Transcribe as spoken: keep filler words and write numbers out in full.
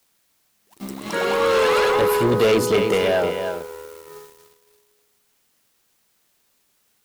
A few days later.